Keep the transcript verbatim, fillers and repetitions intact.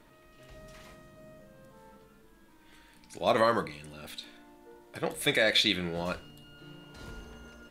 There's a lot of armor gain left. I don't think I actually even want